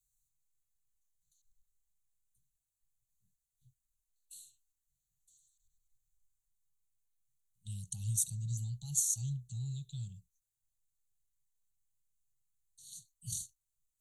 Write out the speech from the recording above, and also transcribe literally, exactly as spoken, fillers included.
É, tá arriscado eles não passar então, né, cara?